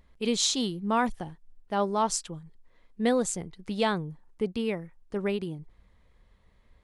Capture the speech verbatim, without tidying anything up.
It is she, Martha, thou lost one, Millicent, the young, the dear, the radiant.